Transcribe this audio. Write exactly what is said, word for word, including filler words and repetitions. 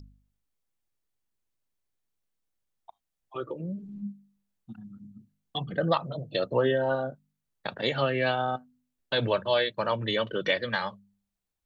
Tôi cũng ừ, không phải thất vọng đâu, kiểu tôi ờ, cảm thấy hơi ờ, hơi buồn thôi. Còn ông thì ông thử kể xem nào.